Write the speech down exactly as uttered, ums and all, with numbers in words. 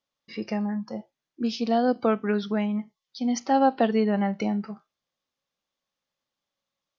pacíficamente, vigilado por Bruce Wayne, quien estaba perdido en el tiempo.